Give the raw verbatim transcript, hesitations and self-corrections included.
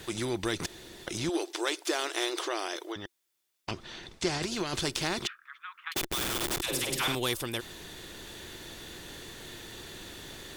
You will break you will break down and cry when you're Daddy, you want to play catch? There's no catch. Take time away from their